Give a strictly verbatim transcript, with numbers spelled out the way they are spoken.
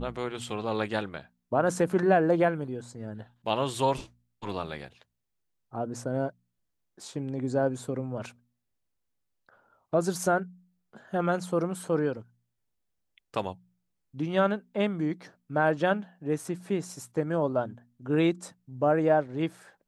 Bana böyle sorularla gelme. Bana sefillerle gelme diyorsun yani. Bana zor sorularla gel. Abi sana şimdi güzel bir sorum var. Hazırsan hemen sorumu soruyorum. Tamam. Dünyanın en büyük mercan resifi sistemi olan Great Barrier Reef